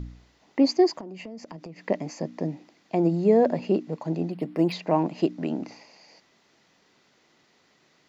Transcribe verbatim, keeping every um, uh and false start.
Business conditions are difficult and uncertain, and the year ahead will continue to bring strong headwinds.